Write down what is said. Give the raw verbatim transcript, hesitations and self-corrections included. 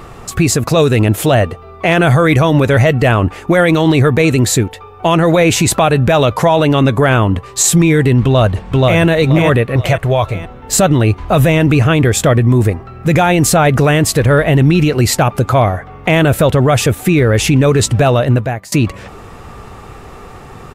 piece of clothing and fled. Anna hurried home with her head down, wearing only her bathing suit. On her way, she spotted Bella crawling on the ground, smeared in blood. blood. Anna ignored it and kept walking. Suddenly, a van behind her started moving. The guy inside glanced at her and immediately stopped the car. Anna felt a rush of fear as she noticed Bella in the back seat.